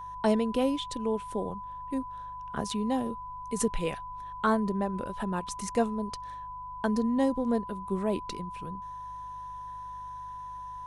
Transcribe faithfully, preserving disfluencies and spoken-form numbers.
I am engaged to Lord Fawn, who, as you know, is a peer, and a member of Her Majesty's government, and a nobleman of great influence.